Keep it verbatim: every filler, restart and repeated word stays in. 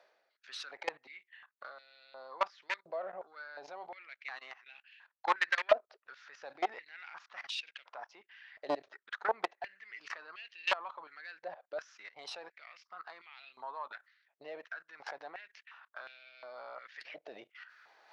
في الشركات دي آآ بس واكبر، وزي ما باقول لك يعني إحنا كل دوّة في سبيل إن أنا أفتح الشركة بتاعتي اللي بت بتكون بتقدّم الخدمات اللي ليها علاقة بالمجال ده بس، يعني هي شركة أصلًا قايمة على الموضوع ده، إن هي بتقدّم خدمات آآ في الحتّة دي.